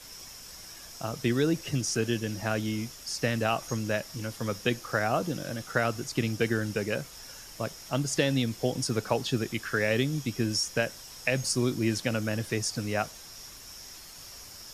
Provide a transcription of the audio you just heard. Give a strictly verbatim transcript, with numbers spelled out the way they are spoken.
Uh, be really considered in how you stand out from that, you know, from a big crowd and, and a crowd that's getting bigger and bigger. Like, understand the importance of the culture that you're creating, because that absolutely is going to manifest in the out